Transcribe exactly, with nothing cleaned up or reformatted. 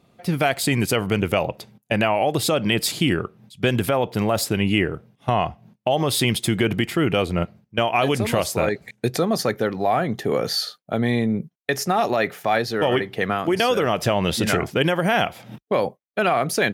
vaccine that's ever been developed. And now all of a sudden it's here. It's been developed in less than a year. Huh. Almost seems too good to be true, doesn't it? No, I it's wouldn't trust that. Like, it's almost like they're lying to us. I mean, it's not like Pfizer well, already we, came out. We know said, they're not telling us the truth. Know. They never have. Well, no, I'm saying